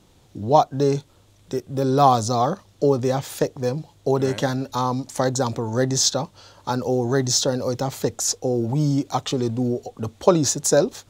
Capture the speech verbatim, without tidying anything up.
what the, the, the laws are, how they affect them, how right. they can, um, for example, register, and how registering, how it affects how we actually do the police itself.